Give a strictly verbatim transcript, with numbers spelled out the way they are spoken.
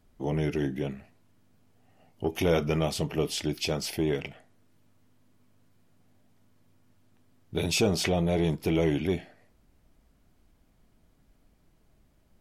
Hon i ryggen. Och kläderna som plötsligt känns fel. Den känslan är inte löjlig.